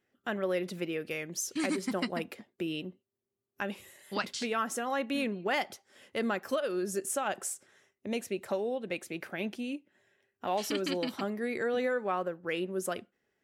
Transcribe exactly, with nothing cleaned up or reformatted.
unrelated to video games. I just don't like being, I mean, wet. To be honest, I don't like being wet in my clothes. It sucks. It makes me cold. It makes me cranky. I also was a little hungry earlier while the rain was like